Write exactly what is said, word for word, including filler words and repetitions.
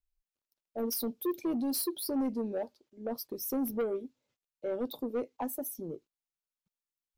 Elles sont toutes les deux soupçonnées de meurtre lorsque Sainsbury est retrouvé assassiné.